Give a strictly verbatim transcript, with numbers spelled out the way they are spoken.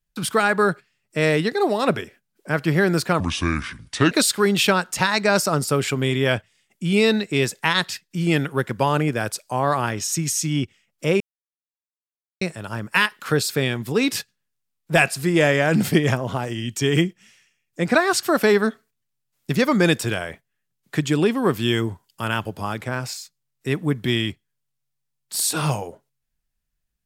subscriber, uh, you're going to want to be after hearing this conversation. Take a screenshot, tag us on social media. Ian is at Ian Riccaboni. That's R I C C A. And I'm at Chris Van Vliet. That's V A N V L I E T. And can I ask for a favor? If you have a minute today, could you leave a review on Apple Podcasts? It would be so